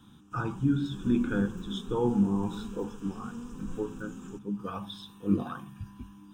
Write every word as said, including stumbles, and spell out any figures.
I use Flickr to store most of my important photographs online.